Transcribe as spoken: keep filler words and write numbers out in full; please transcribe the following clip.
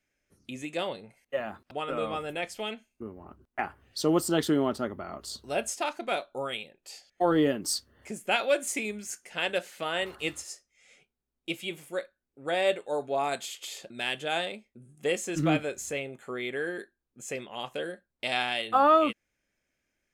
Easy going. Yeah. Want to so, move on to the next one? Move on. Yeah. So what's the next one you want to talk about? Let's talk about Orient. Orient. Because that one seems kind of fun. It's, if you've re- read or watched Magi, this is mm-hmm. by the same creator, the same author. And oh. It,